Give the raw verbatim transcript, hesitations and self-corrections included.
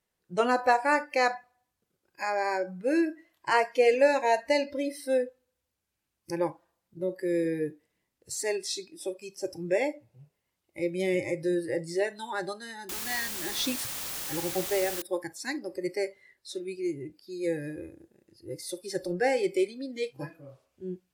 Dans la baraque à, à bœuf, à quelle heure a-t-elle pris feu? Alors, donc, euh, celle sur qui ça tombait, eh bien, elle, de, elle disait non, elle donnait, elle donnait un, un chiffre. Elle rencontrait un, deux, trois, quatre, cinq, donc elle était celui qui, qui euh, sur qui ça tombait, il était éliminé, quoi. D'accord. Mm.